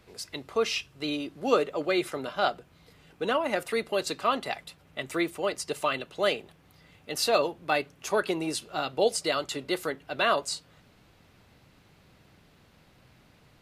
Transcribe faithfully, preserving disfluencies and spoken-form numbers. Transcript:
and push the wood away from the hub. But now I have three points of contact, and three points define a plane. And so, by torquing these uh, bolts down to different amounts,